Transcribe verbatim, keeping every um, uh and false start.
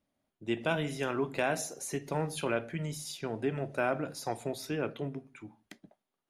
Des Parisiens loquaces s'étendent sur la punition démontable sans foncer à Tombouctou.